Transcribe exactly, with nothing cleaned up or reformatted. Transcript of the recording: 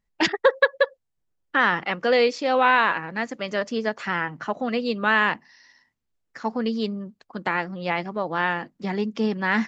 ค่ะแอมก็เลยเชื่อว่าอ่าน่าจะเป็นเจ้าที่เจ้าทางเขาคงได้ยินว่าเขาคงได้ยินคุณตาคุณยายเขาบอกว่าอย่าเล่นเกมนะ